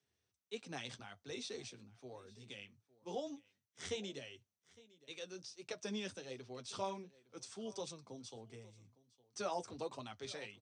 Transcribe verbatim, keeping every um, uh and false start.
Ik neig naar PlayStation voor die game. Waarom? Geen idee. Ik, het, ik heb daar niet echt een reden voor. Het is gewoon, het voelt als een console game. Terwijl het komt ook gewoon naar P C.